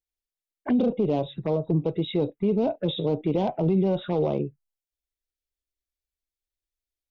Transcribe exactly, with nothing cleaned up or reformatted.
En retirar-se de la competició activa es retirà a l'illa de Hawaii.